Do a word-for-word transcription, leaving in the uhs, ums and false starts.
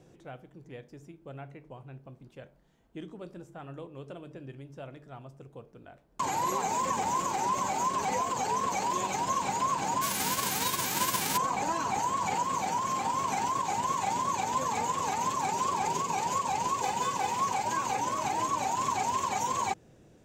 ట్రాఫిక్ను క్లియర్ చేసి one not eight వాహనాన్ని పంపించారు. ఇరుకు వంతెన స్థానంలో నూతన వంతెన నిర్మించాలని గ్రామస్తులు కోరుతున్నారు.